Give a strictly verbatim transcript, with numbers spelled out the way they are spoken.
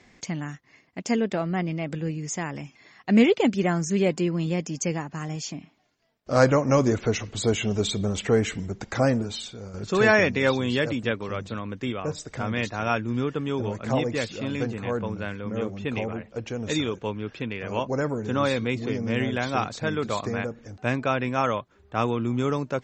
ထင်လားအထက်လွှတ်တော်အမတ်အနေနဲ့ဘယ်လိုယူဆလဲအမေရိကန်ပြည်ထောင်စုရဲ့ဒေဝင်ရပ်တည်ချက်ကဘာလဲရှင်I don't know the official position of this administration, but the kindness. So yeah,တရားဝင်ရပ်တည်ချက်ကိုတော့ကျွန်တော်မသိပါဘူး။ဒါပေမဲ့ဒါကလူမျိုးတစ်မျိုးကိုအမြင့်ပြတ်ရှင်းလင်းခြင်းတဲ့ပုံစံလိုမျိုးဖြစ်နေပါတယ်။အဲ့ဒီလိုပုံမျိုးဖြစ်နေတယ်ပေါ့။ကျွန်တော်ရဲ့မိတ်ဆွေ Maryland ကအထက်လွှတ်တော်အမတ် Ben Cardin ကတော့ဒါကိုလူမျိုးတုံးတပ်